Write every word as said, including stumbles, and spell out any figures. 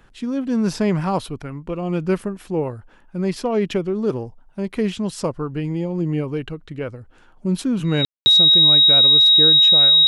She lived in the same house with him, but on a different floor, and they saw each other little, an occasional supper being the only meal they took together. When Sue's manner was something like that of a scared child,